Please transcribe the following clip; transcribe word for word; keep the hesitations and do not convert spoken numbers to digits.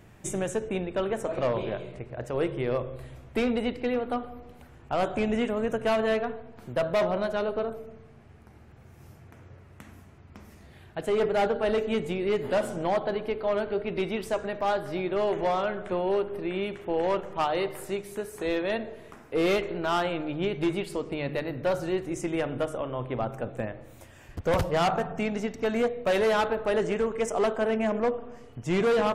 इसमें से तीन निकल गया, सत्रह हो गया। ठीक है, अच्छा वही किए हो। तीन डिजिट के लिए बताओ, अगर तीन डिजिट होगी तो क्या हो जाएगा? डब्बा भरना चालू करो। अच्छा ये बता दो पहले कि ये ये दस नौ तरीके कौन है, क्योंकि डिजिट्स अपने पास zero one two three four five six seven eight nine ये डिजिट्स होती हैं, यानी दस डिजिट, इसीलिए हम दस और नौ की बात करते हैं। तो यहाँ पे तीन डिजिट के लिए पहले यहाँ पे पहले जीरो का केस अलग करेंगे हम लोग। जीरो यहाँ